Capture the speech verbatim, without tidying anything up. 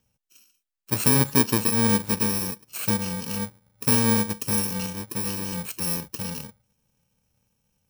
The song features only Vidal singing and playing the guitar in a ukulele-inspired piano.